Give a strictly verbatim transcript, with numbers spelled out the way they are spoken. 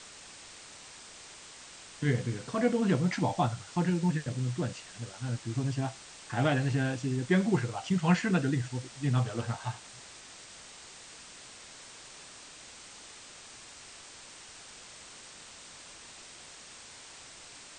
对对，靠这个东西也不能吃饱饭，对吧？靠这个东西也不能赚钱，对吧？那比如说那些海外的那些这些编故事，对吧？听床师那就另说另当别论了哈。